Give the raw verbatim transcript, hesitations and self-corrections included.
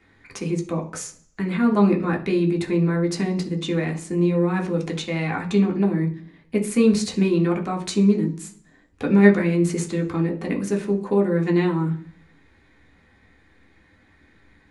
to his box, and how long it might be between my return to the Jewess and the arrival of the chair I do not know. It seemed to me not above two minutes, but Mowbray insisted upon it that it was a full quarter of an hour.